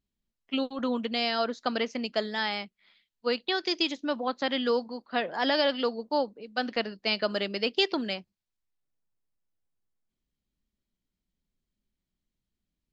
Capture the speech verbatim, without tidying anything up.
Clue ढूंढने हैं और उस कमरे से निकलना है। वो एक नहीं होती थी जिसमें बहुत सारे लोग अलग अलग लोगों को बंद कर देते हैं कमरे में, देखिए तुमने?